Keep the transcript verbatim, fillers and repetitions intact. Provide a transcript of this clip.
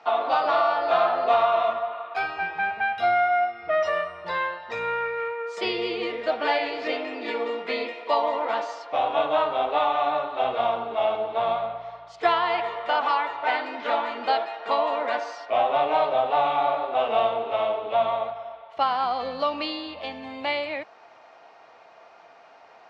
La la la la. See the blazing Yule before us. La la la la la la la la la. Strike the harp and join the chorus. La la la la la la la la la. Follow me in May.